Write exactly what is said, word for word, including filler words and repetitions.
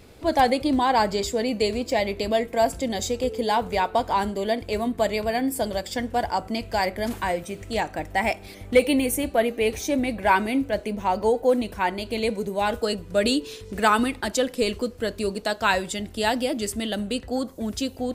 बता दें कि मां राजेश्वरी देवी चैरिटेबल ट्रस्ट नशे के खिलाफ व्यापक आंदोलन एवं पर्यावरण संरक्षण पर अपने कार्यक्रम आयोजित किया करता है, लेकिन इसी परिप्रेक्ष्य में ग्रामीण प्रतिभागों को निखारने के लिए बुधवार को एक बड़ी ग्रामीण अचल खेलकूद प्रतियोगिता का आयोजन किया गया, जिसमें लंबी कूद, ऊंची कूद,